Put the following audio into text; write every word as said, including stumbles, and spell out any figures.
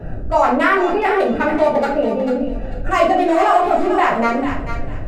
ก่อนหน้านี้ก็ยังเห็นทำตัวปกติดีใครจะไปรู้เราว่าเธอพูดแบบนั้น